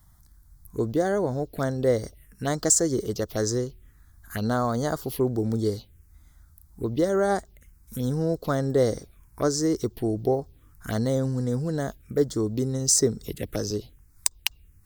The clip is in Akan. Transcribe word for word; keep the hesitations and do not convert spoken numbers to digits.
Obiara wɔ ho kwan dɛ n'ankasa yɛ agyapadze anaa ɔnyɛ afofor bɔ mu yɛ. Obiara nnyi ho kwan dɛ ɔdze epow bɔ anaa ehunahuna bɛgye obi ne nsam agyapadze.